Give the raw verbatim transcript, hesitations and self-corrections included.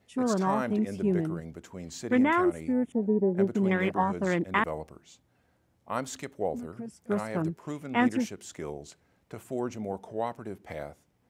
It's time to end the bickering between city and county and between neighborhoods and developers. I'm Skip Walther, and I have the proven leadership skills to forge a more cooperative path